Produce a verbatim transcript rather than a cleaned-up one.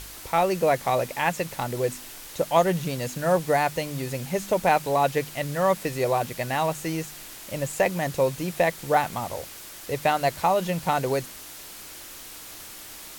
polyglycolic acid conduits to autogenous nerve grafting using histopathologic and neurophysiologic analyses in a segmental defect rat model. They found that collagen conduits